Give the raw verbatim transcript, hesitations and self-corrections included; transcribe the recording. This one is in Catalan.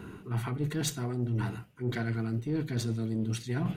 La fàbrica està abandonada, encara que a l'antiga casa de l'industrial